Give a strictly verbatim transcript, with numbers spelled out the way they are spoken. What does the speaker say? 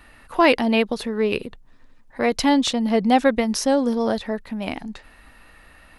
quite unable to read. Her attention had never been so little at her command.